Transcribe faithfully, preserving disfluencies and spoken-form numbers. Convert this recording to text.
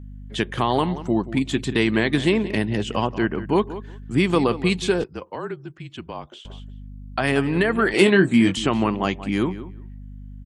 a column for Pizza Today magazine and has authored a book, Viva la Pizza, The Art of the Pizza Box. I have never interviewed someone like you.